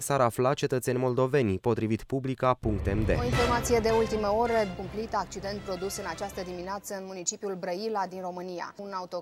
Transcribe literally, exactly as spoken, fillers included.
s-ar afla cetățeni moldoveni, potrivit Publica punct m d. O informație de ultimă oră: cumplit accident produs în această dimineață în municipiul Brăila din România. Un autocar